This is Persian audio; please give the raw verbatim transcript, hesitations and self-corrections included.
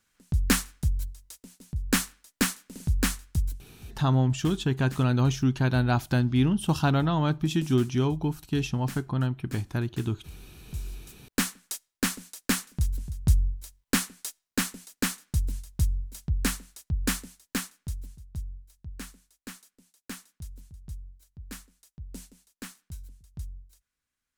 تمام شد، شرکت کننده ها شروع کردن رفتن بیرون. سخنرانه آمد پیش جورجیا و گفت که شما فکر کنم که بهتره که دکتر